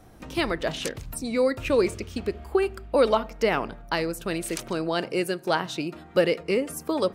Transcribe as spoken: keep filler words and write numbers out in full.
Camera gesture. It's your choice to keep it quick or lock it down. i O S twenty-six point one isn't flashy, but it is full of